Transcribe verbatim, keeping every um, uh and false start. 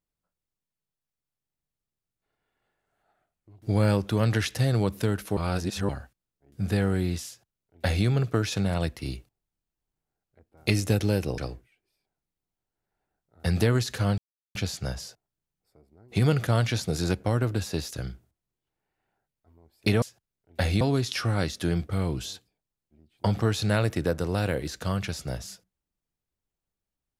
Well, to understand what third form causes are, there is a human personality, is that little, and there is consciousness. Human consciousness is a part of the system. It always tries to impose on personality that the latter is consciousness.